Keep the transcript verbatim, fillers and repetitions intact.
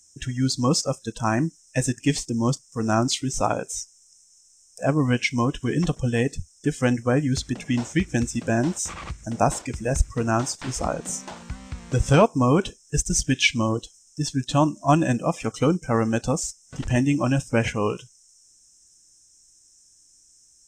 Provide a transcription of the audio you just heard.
to use most of the time, as it gives the most pronounced results. Average mode will interpolate different values between frequency bands and thus give less pronounced results. The third mode is the switch mode. This will turn on and off your clone parameters depending on a threshold.